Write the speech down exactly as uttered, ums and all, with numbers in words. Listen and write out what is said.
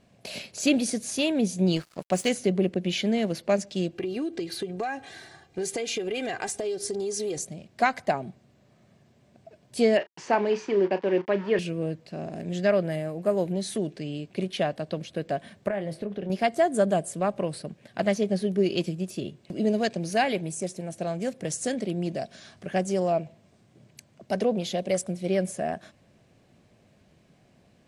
семьдесят семь из них впоследствии были помещены в испанские приюты. Их судьба в настоящее время остается неизвестной. Как там? Те самые силы, которые поддерживают Международный уголовный суд и кричат о том, что это правильная структура, не хотят задаться вопросом относительно судьбы этих детей. Именно в этом зале в Министерстве иностранных дел в пресс-центре МИДа проходила подробнейшая пресс-конференция